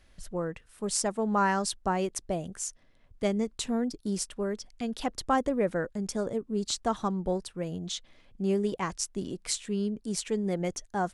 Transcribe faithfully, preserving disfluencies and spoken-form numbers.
northward for several miles by its banks. Then it turned eastward and kept by the river until it reached the Humboldt Range, nearly at the extreme eastern limit of